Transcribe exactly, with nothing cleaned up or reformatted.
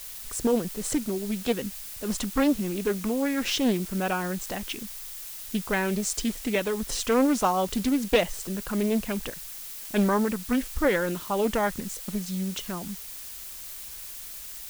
Next moment the signal will be given that was to bring him either glory or shame from that iron statue. He ground his teeth together with stern resolve to do his best in the coming encounter, and murmured a brief prayer in the hollow darkness of his huge helm.